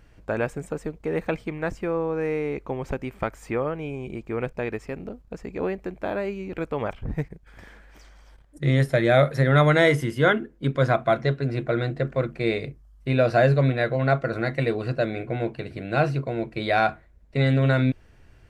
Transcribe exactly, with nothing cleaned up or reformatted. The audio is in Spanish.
Está la sensación que deja el gimnasio de como satisfacción y, y que uno está creciendo. Así que voy a intentar ahí retomar. Sí, estaría, sería una buena decisión y pues aparte principalmente porque si lo sabes combinar con una persona que le guste también como que el gimnasio, como que ya teniendo una